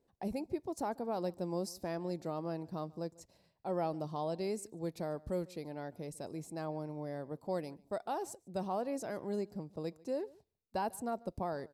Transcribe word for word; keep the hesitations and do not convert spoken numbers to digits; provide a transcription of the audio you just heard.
I think people talk about like the most family drama and conflict around the holidays, which are approaching in our case, at least now when we're recording. For us, the holidays aren't really conflictive. That's not the part.